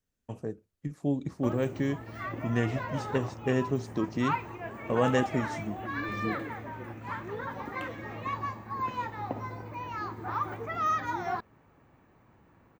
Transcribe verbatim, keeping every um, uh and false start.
en fait. Il faut, il faudrait que l'énergie puisse être être stockée avant d'être utilisée.